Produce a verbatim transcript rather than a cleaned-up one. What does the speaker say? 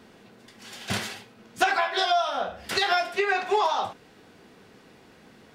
Sag mal, Björn! Der hat viel mehr vor!